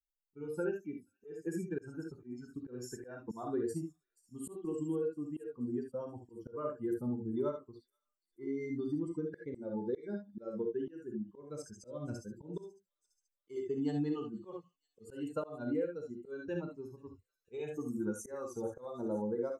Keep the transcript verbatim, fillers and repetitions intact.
Pero sabes que es, es interesante esto que dices tú, que a veces se quedan tomando y así. Nosotros uno de estos días, cuando ya estábamos por cerrar, que ya estábamos medio hartos, eh, nos dimos cuenta que en la bodega, las botellas de licor, las que estaban hasta el fondo, eh, tenían menos licor. O sea, ahí estaban abiertas y todo el tema. Entonces nosotros, estos desgraciados se bajaban a la bodega